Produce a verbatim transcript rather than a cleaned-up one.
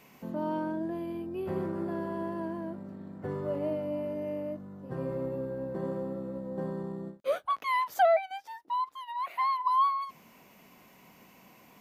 falling in love with you. Okay, I'm sorry, this just popped into my head while I was...